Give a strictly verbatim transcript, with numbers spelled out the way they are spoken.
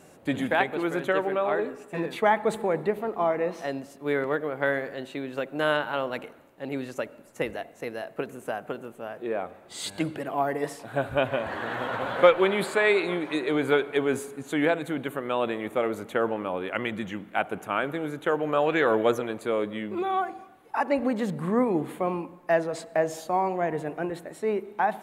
Did you think it was a terrible melody? And the track was for a different artist. And we were working with her, and she was just like, nah, I don't like it. And he was just like, save that, save that, put it to the side, put it to the side. Yeah. Stupid artist. But when you say you, it was a, it was, so you had it to a different melody and you thought it was a terrible melody. I mean, did you at the time think it was a terrible melody, or wasn't it until you? No, I think we just grew from as a, as songwriters and understand. See, I